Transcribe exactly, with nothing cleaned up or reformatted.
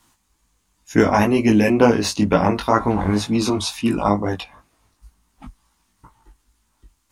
Für einige Länder ist die Beantragung eines Visums viel Arbeit.